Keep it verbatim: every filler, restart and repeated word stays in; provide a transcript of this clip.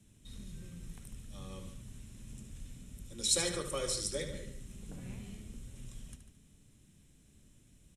Um, and the sacrifices they made.